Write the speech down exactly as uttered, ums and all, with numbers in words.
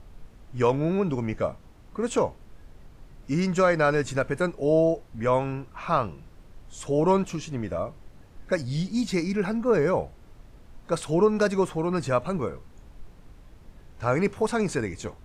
영웅은 누굽니까? 그렇죠. 인조의 난을 진압했던 오명항, 소론 출신입니다. 그러니까 이의제의를 한 거예요. 그러니까 소론 가지고 소론을 제압한 거예요. 당연히 포상이 있어야 되겠죠.